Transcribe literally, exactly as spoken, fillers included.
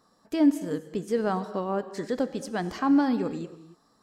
电子笔记本和纸质的笔记本，它们有一